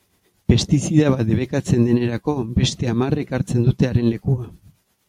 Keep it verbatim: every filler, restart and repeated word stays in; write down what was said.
Pestizida bat debekatzen denerako beste hamarrek hartzen dute haren lekua.